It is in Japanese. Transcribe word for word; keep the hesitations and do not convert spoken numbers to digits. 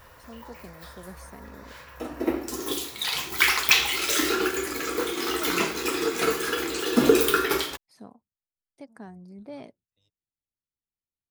その時の忙しさによる。そうって感じで